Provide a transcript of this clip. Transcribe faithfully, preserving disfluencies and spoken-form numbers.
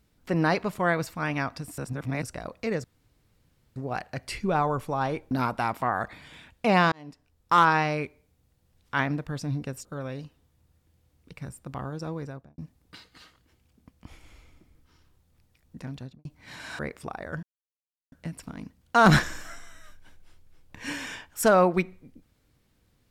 The night before I was flying out to San Francisco, it is, what, a two-hour flight? Not that far. And I, I'm the person who gets early because the bar is always open. Don't judge me. Great flyer. It's fine. Uh, so we